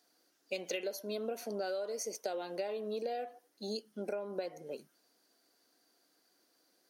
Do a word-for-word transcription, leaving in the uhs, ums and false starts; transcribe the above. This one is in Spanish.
Entre los miembros fundadores estaban Gary Miller y Ron Bentley.